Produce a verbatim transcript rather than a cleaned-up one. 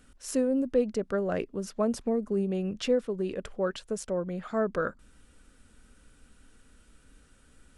Soon the Big Dipper light was once more gleaming cheerfully athwart the stormy harbor.